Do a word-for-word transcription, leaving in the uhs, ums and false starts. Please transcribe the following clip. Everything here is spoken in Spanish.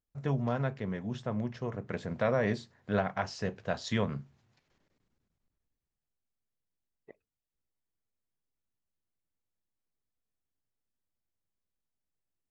parte humana que me gusta mucho representada es la aceptación.